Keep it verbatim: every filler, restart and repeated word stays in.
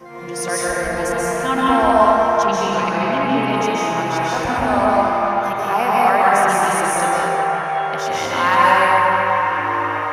Just started holding myself accountable, changing my community, changing how I show up. Like, I have already seen the system. I